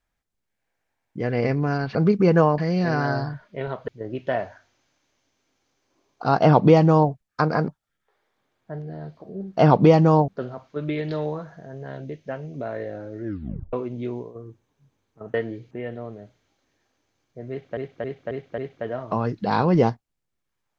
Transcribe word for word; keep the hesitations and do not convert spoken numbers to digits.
Dạo này em ờ, em biết piano thấy em ờ, à, em học được guitar. ờ, em học piano. Anh anh Anh à, cũng em học piano. từng học với piano á. Anh à, biết đánh bài uh, Go in You, ờ, bằng tên gì piano này. Em biết biết biết biết biết bài đó không? Ôi đã quá vậy.